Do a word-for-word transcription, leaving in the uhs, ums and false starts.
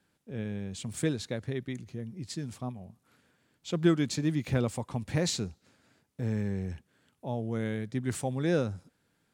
øh, som fællesskab her i Betelkirken i tiden fremover. Så blev det til det, vi kalder for kompasset. Øh, og øh, det blev formuleret